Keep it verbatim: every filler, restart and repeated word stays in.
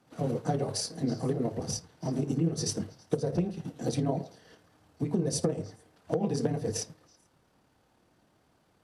or iDox and Oligomer Plus on the immune system. Because I think, as you know, we couldn't explain all these benefits